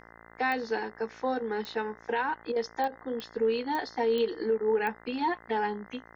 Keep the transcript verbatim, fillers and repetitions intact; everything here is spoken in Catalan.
Casa que forma xamfrà i està construïda seguint l'orografia de l'antic